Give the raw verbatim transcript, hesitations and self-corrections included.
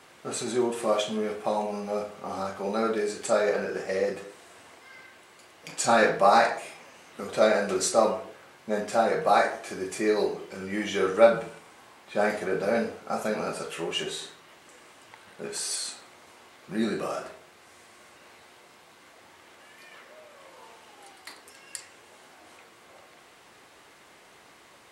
This is the old fashioned way of palming a, a hackle. Nowadays they tie it in at the head, tie it back, they'll tie it into the stub, and then tie it back to the tail and use your rib to anchor it down. I think that's atrocious. It's really bad.